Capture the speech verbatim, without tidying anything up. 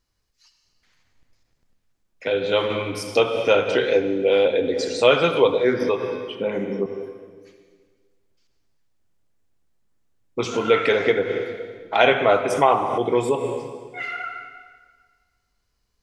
كجامب ستارت بتاع الاكسرسايزز ولا ايه بالظبط؟ مش فاهم بالظبط. مش بقول لك كده كده. عارف، ما تسمع عن محمود رزة؟